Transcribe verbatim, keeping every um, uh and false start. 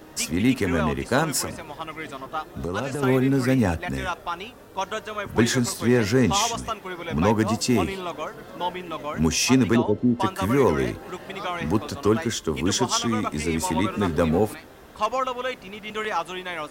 с великим американцем была довольно занятной. В большинстве женщин, много детей. Мужчины были какие-то квелые, будто только что вышедшие из увеселительных домов.